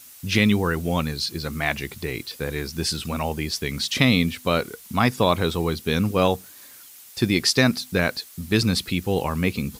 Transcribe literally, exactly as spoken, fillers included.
January first is, is a magic date. That is, this is when all these things change. But my thought has always been, well, to the extent that business people are making